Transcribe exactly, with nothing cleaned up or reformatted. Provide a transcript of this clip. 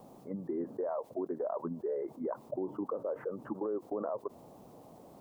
inda ya tsaya ko daga abin da ya iya ko su kasashen turai ko na afirka